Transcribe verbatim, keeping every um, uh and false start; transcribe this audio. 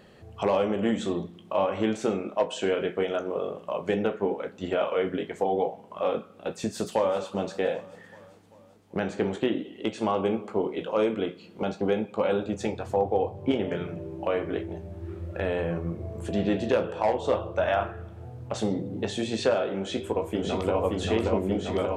holder øje med lyset og hele tiden opsøger det på en eller anden måde og venter på, at de her øjeblikke foregår. Og, og tit så tror jeg også, man skal, man skal måske ikke så meget vente på et øjeblik, man skal vente på alle de ting, der foregår indimellem øjeblikkene. Øhm, fordi det er de der pauser, der er, og som jeg synes især i musikfotografi, når man laver musikere,